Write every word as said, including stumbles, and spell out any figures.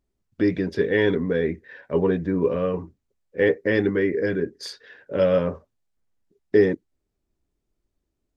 big into anime. I want to do um a- anime edits uh and